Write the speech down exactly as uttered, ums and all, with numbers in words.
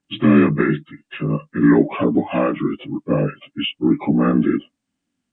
Diabetic and low carbohydrate diet is recommended.